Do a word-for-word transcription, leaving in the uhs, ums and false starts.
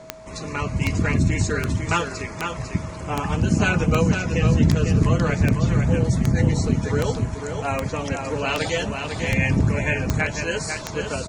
To mount the transducer, transducer mount to. Mount to. Uh, on this side of the boat, which you can't see because the motor I have motor I have previously drilled, uh, which I'm going to drill out again, and go ahead and attach this.